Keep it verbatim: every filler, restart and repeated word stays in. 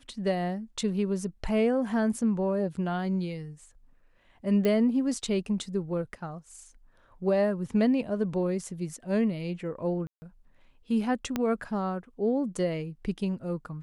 there till he was a pale, handsome boy of nine years, and then he was taken to the workhouse, where, with many other boys of his own age or older, he had to work hard all day picking oakum.